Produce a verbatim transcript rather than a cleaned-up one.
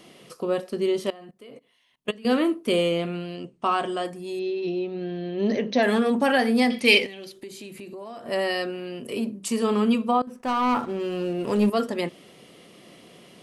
scoperto di recente. Praticamente mh, parla di, mh, cioè non, non parla di niente nello specifico, ehm, e ci sono ogni volta, mh, ogni volta viene